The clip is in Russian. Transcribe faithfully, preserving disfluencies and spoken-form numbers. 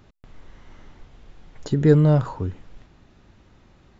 тебе на хуй